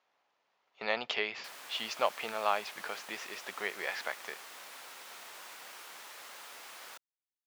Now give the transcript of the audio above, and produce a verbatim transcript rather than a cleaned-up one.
In any case, she is not penalized because this is the grade we expected.